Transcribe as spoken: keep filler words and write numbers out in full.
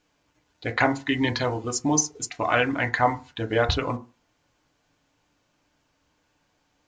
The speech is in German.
Der Kampf gegen den Terrorismus ist vor allem ein Kampf der Werte und